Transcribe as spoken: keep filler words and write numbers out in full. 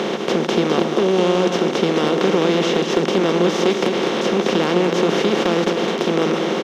zum Thema Ohr, zum Thema Geräusche, zum Thema Musik, zum Klang, zur Vielfalt, die man